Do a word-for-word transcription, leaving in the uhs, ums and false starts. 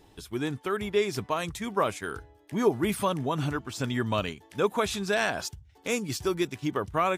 within thirty days of buying TwoBrusher. We will refund one hundred percent of your money, no questions asked, and you still get to keep our product